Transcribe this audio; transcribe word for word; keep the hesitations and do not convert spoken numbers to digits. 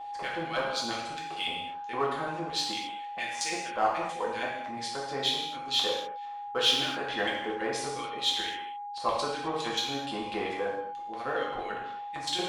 Captain Webb was known to the king. They were cunning and risky, and stayed about a fortnight in expectation of the ship. But she not appearing, they raised the boat a streak, salted the goldfish the king gave them, put water aboard, and stood